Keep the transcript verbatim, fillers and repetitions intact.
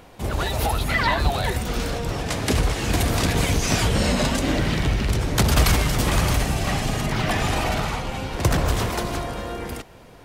Reinforcements on the way.